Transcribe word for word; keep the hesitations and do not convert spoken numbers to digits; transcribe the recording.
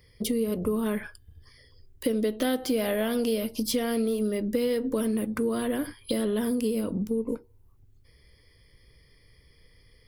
juu ya duara. Pembe tatu ya rangi ya kijani imebebwa na duara ya rangi ya buluu.